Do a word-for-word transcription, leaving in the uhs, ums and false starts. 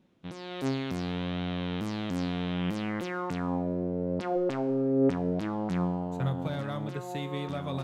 So don't play around with the C V level.